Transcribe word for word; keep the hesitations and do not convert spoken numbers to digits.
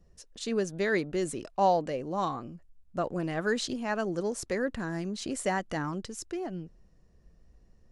She was very busy all day long, but whenever she had a little spare time, she sat down to spin.